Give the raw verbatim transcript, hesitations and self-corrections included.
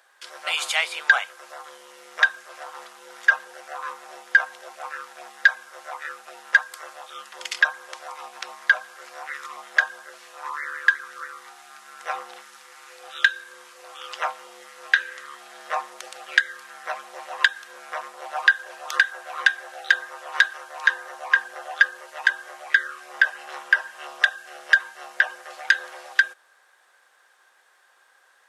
Please chase him away.